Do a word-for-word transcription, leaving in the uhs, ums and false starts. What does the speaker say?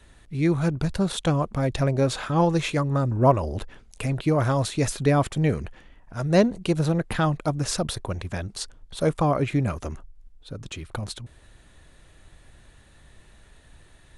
You had better start by telling us how this young man Ronald came to your house yesterday afternoon, and then give us an account of the subsequent events, so far as you know them," said the Chief Constable.